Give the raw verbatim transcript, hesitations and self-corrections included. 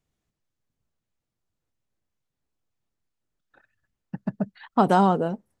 好的，好的。